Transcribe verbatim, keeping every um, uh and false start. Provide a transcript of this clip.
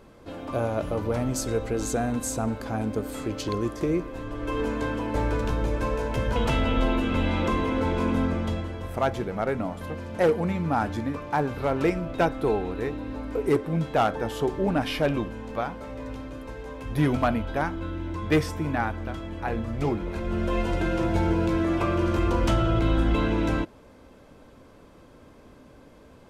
Uh, awareness represents some kind of fragility. Fragile Mare Nostrum è un'immagine al rallentatore e puntata su una scialuppa di umanità destinata al nulla.